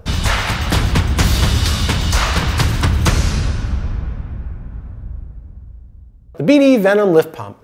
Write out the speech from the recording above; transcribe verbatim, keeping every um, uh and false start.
The B D Venom Lift Pump